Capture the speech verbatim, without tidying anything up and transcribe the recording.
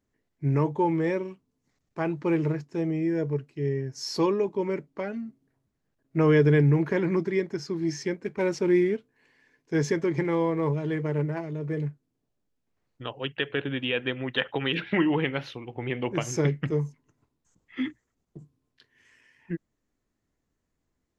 no comer pan por el resto de mi vida, porque solo comer pan no voy a tener nunca los nutrientes suficientes para sobrevivir. Entonces siento que no nos vale para nada la pena. No, hoy te perderías de muchas comidas muy buenas solo comiendo pan. Exacto.